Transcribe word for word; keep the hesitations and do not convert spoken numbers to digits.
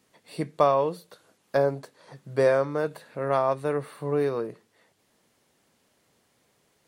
He paused and beamed rather freely.